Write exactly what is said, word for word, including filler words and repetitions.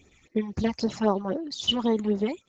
une plateforme surélevée